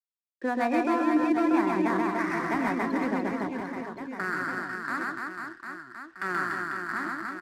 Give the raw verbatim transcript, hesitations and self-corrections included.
그러나 일 번은 일 번이 아니라 가장 낮은 소리가 없어. 아, 아, 아, 아,